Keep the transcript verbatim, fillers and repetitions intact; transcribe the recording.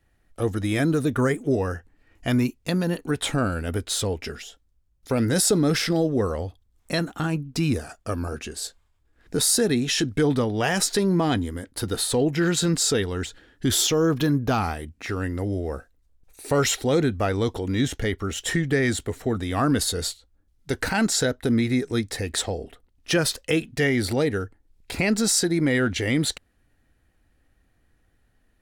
over the end of the Great War and the imminent return of its soldiers. From this emotional whirl, an idea emerges. The city should build a lasting monument to the soldiers and sailors who served and died during the war. First floated by local newspapers two days before the armistice, the concept immediately takes hold. Just eight days later, Kansas City Mayor James